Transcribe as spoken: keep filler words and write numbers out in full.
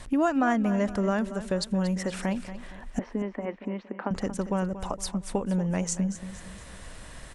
"You won't mind being left alone for the first morning," said Frank, as soon as they had finished the contents of one of the pots from Fortnum and Mason's.